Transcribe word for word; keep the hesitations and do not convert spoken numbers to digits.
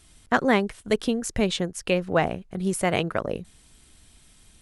At length the king's patience gave way, and he said angrily,